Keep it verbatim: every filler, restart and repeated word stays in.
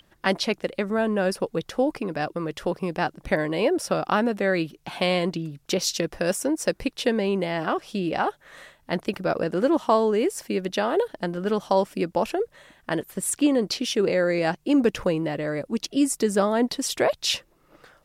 and check that everyone knows what we're talking about when we're talking about the perineum. So I'm a very handy gesture person. So picture me now here and think about where the little hole is for your vagina and the little hole for your bottom. And it's the skin and tissue area in between that area, which is designed to stretch.